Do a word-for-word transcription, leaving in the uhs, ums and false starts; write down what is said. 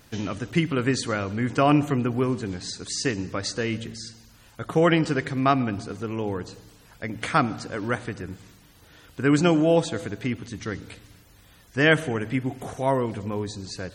of the people of Israel moved on from the wilderness of sin by stages, according to the commandment of the Lord, and camped at Rephidim. But there was no water for the people to drink. Therefore the people quarreled with Moses and said,